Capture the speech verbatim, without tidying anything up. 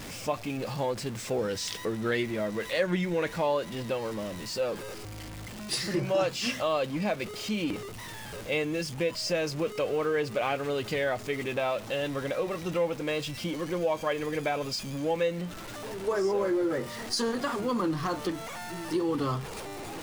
fucking haunted forest or graveyard, whatever you want to call it, just don't remind me. So pretty much uh, you have a key, and this bitch says what the order is, but I don't really care. I figured it out, and we're gonna open up the door with the mansion key. We're gonna walk right in and we're gonna battle this woman. Wait, wait, wait, wait, wait. So that woman had the the order.